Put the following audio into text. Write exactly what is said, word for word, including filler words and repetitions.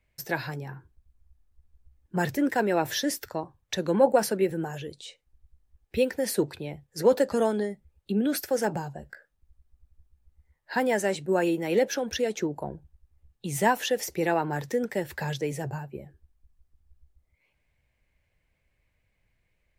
strachania. Martynka miała wszystko, czego mogła sobie wymarzyć. Piękne suknie, złote korony i mnóstwo zabawek. Hania zaś była jej najlepszą przyjaciółką i zawsze wspierała Martynkę w każdej zabawie.